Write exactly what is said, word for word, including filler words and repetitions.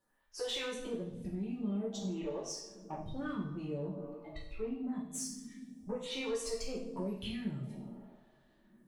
So she was given three large needles, a plow wheel, and three nuts, which she was to take great care of.